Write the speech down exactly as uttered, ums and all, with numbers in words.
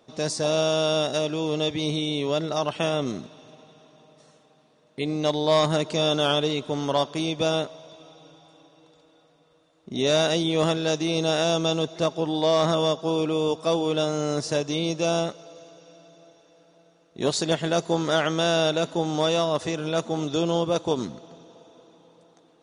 تساءلون به والأرحام إن الله كان عليكم رقيبا يا أيها الذين آمنوا اتقوا الله وقولوا قولا سديدا يصلح لكم أعمالكم ويغفر لكم ذنوبكم